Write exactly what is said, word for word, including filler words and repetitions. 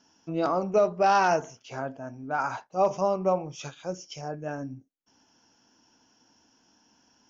آن را وضع کردن و اهداف آن را مشخص کردن